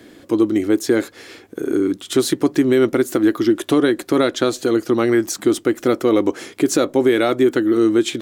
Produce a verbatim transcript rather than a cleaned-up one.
podobných veciach. Čo si pod tým vieme predstaviť? Akože ktoré, ktorá časť elektromagnetického spektra to, lebo keď sa povie rádio, tak väčšina